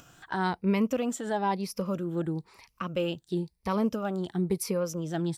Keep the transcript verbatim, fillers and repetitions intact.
A mentoring se zavádí z toho důvodu, aby ti talentovaní, ambiciozní zaměstnanci